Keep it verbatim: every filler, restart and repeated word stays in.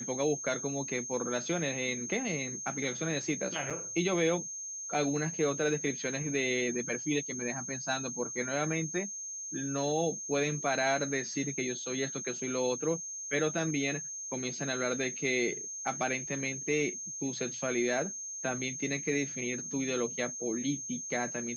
pongo a buscar como que por relaciones en, ¿qué? En aplicaciones de citas. Claro. Y yo veo algunas que otras descripciones de, de perfiles que me dejan pensando, porque nuevamente no pueden parar de decir que yo soy esto, que soy lo otro, pero también comienzan a hablar de que aparentemente tu sexualidad también tiene que definir tu ideología política, también